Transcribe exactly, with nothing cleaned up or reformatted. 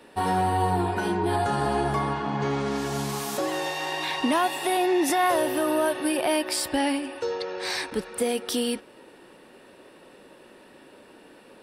Nothing's ever what we expect, but they keep